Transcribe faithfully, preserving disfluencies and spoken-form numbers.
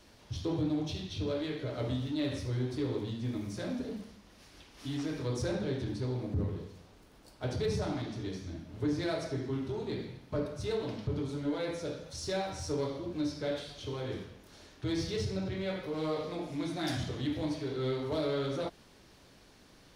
чтобы научить человека объединять свое тело в едином центре и из этого центра этим телом управлять. А теперь самое интересное. В азиатской культуре под телом подразумевается вся совокупность качеств человека. То есть, если, например, ну, мы знаем, что в японской, в